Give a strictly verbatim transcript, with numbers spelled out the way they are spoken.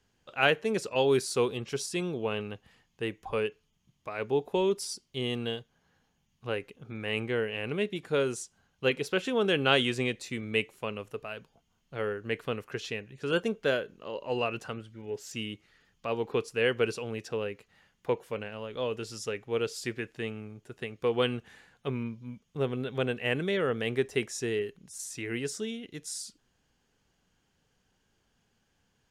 I think it's always so interesting when they put Bible quotes in like manga or anime, because like, especially when they're not using it to make fun of the Bible or make fun of Christianity, because I think that a, a lot of times we will see Bible quotes there, but it's only to like poke fun at, like, oh, this is like, what a stupid thing to think. But when um when, when an anime or a manga takes it seriously, it's